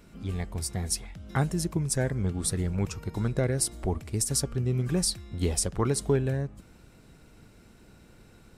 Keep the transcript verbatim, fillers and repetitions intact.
y en la constancia. Antes de comenzar, me gustaría mucho que comentaras por qué estás aprendiendo inglés, ya sea por la escuela,